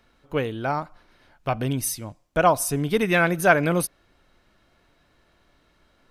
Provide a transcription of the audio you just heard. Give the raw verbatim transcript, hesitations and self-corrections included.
quella va benissimo, però se mi chiedi di analizzare nello